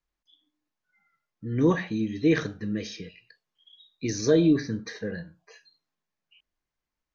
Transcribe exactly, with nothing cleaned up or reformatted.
Nuḥ yebda ixeddem akal, iẓẓa yiwet n tefrent.